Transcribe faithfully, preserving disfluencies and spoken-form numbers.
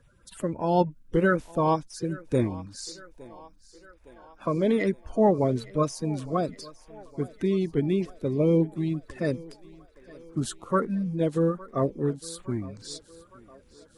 from all bitter thoughts and things. How many a poor one's blessings went with thee beneath the low green tent, whose curtain never outward swings.